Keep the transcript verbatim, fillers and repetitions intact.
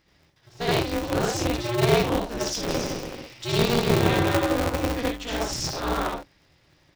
Thank you for listening to Label This Week. Do you remember we could just stop?